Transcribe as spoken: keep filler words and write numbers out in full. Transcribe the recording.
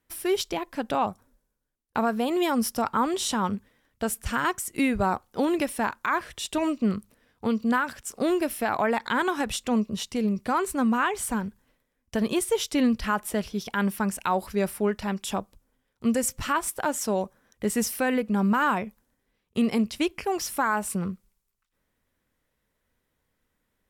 viel stärker da. Aber wenn wir uns da anschauen, dass tagsüber ungefähr acht Stunden und nachts ungefähr alle eineinhalb Stunden Stillen ganz normal sind, dann ist das Stillen tatsächlich anfangs auch wie ein Fulltime-Job. Und das passt auch so, das ist völlig normal. In Entwicklungsphasen